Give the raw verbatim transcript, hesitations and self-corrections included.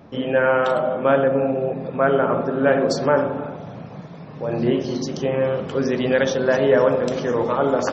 na malaminmu Malam Abdullahi Usman wanda yake cikin uzuri na rashin lahiya wanda muke roƙon Allah